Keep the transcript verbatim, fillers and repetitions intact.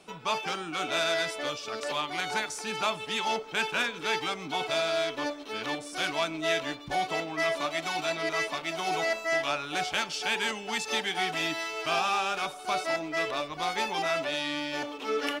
Barque le lest, chaque soir l'exercice d'aviron était réglementaire. Et l'on s'éloignait du ponton, la faridondaine, la faridondon, pour aller chercher du whisky biribi. Pas la façon de barbarie, mon ami.